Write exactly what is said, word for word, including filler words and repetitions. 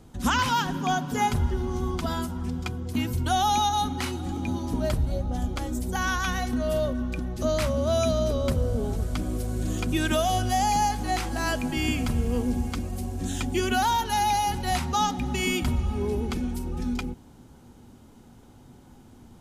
How I protect you if no me you wait by my side. Oh, oh, oh. You don't let them love me. Oh. You don't let them mock me. Oh.